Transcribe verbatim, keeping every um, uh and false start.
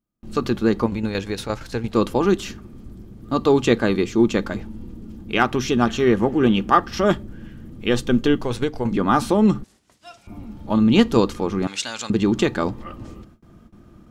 Co ty tutaj kombinujesz, Wiesław? Chcesz mi to otworzyć? No to uciekaj, Wiesiu, uciekaj. Ja tu się na ciebie w ogóle nie patrzę. Jestem tylko zwykłą biomasą. On mnie to otworzył, ja myślałem, że on będzie uciekał.